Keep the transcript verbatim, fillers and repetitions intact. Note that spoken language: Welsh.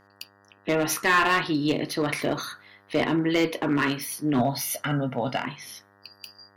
Fe wasgara hi y tywyllwch, fe ymlid y maith nos anwybodaeth.